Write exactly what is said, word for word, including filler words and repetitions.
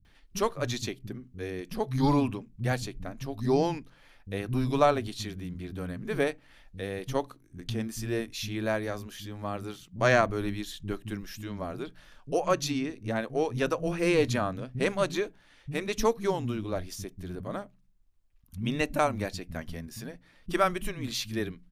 Çok acı çektim, e, çok yoruldum gerçekten. Çok yoğun e, duygularla geçirdiğim bir dönemdi ve e, çok kendisiyle şiirler yazmışlığım vardır. Bayağı böyle bir döktürmüşlüğüm vardır. O acıyı yani o ya da o heyecanı hem acı hem de çok yoğun duygular hissettirdi bana. Minnettarım gerçekten kendisine. Ki ben bütün ilişkilerim